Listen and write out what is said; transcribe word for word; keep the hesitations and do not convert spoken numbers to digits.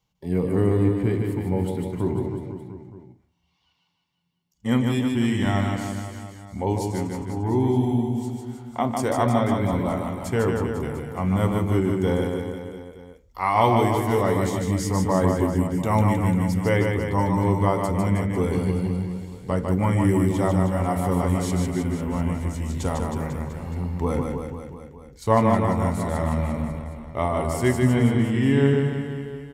Your early pick for most improved. M V P, Giannis, most improved. I'm, te- I'm not even gonna lie, I'm terrible at that. I'm never good at that. I always feel like it should be somebody that we don't even expect or don't know about to win it, but like the one year with Ja Morant, I feel like he shouldn't have been in the running because he's Ja Morant. But, so I'm not gonna say I don't know. Uh, six million a year.